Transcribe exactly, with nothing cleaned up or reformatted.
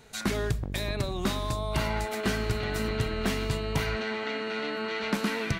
skirt and alone.